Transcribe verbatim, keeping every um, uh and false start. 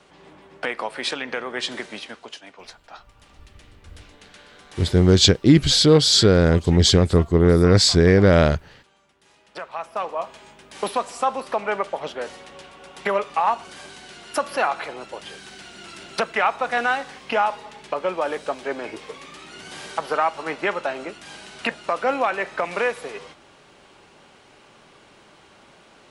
मैं एक official interrogation के बीच में कुछ नहीं बोल सकता. Questo invece Ipsos, commissionato al Corriere della Sera. जब हादसा हुआ उस वक्त सब उस कमरे में पहुंच गए थे, केवल आप सबसे आखिर में पहुंचे, जबकि आपका कहना है कि आप बगल वाले कमरे में ही थे. अब जरा आप हमें यह बताएंगे कि बगल वाले कमरे से